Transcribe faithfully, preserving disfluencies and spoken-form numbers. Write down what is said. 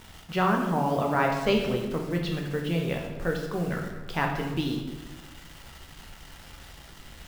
John Hall arrived safely from Richmond, Virginia, per schooner Captain B.